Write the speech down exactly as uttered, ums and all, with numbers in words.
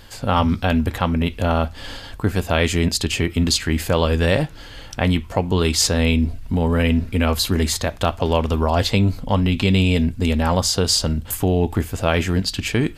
um, and become a uh, Griffith Asia Institute industry fellow there. And you've probably seen Maureen, you know, has really stepped up a lot of the writing on New Guinea and the analysis and for Griffith Asia Institute.